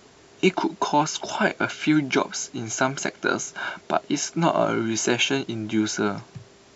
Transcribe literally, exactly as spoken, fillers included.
It could cost quite a few jobs in some sectors but it's not A recession inducer